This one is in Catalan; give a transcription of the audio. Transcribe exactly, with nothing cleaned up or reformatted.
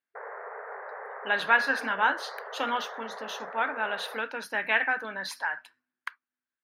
Les bases navals són els punts de suport de les flotes de guerra d'un estat.